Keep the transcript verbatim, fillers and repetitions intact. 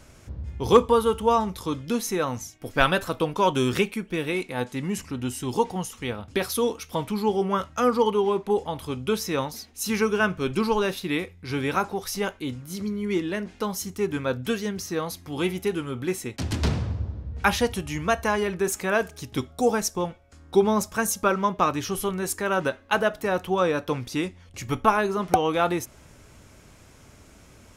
Repose-toi entre deux séances pour permettre à ton corps de récupérer et à tes muscles de se reconstruire. Perso, je prends toujours au moins un jour de repos entre deux séances. Si je grimpe deux jours d'affilée, je vais raccourcir et diminuer l'intensité de ma deuxième séance pour éviter de me blesser. Achète du matériel d'escalade qui te correspond. Commence principalement par des chaussons d'escalade adaptés à toi et à ton pied. Tu peux par exemple regarder